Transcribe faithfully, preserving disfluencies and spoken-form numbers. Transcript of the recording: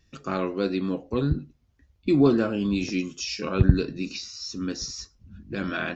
Iqerreb ad imuqel, iwala inijjel tecɛel deg-s tmes, lameɛna.